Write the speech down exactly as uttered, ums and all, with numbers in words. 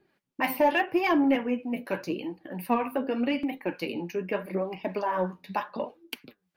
Mae therapi am newid nicotin yn ffordd o gymryd nicotin drwy gyfrwng heblaw tobaco.